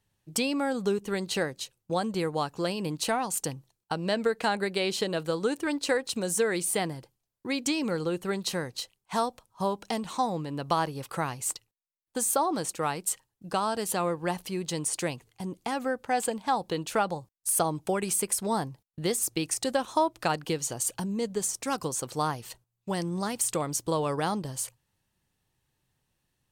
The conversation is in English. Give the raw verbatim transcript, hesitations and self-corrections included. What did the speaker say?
Deemer Lutheran Church, One Deer Walk Lane in Charleston, a member congregation of the Lutheran Church Missouri Synod. Redeemer Lutheran Church, help, hope, and home in the body of Christ. The psalmist writes, God is our refuge and strength, an ever-present help in trouble. Psalm forty-six one. This speaks to the hope God gives us amid the struggles of life. When life storms blow around us,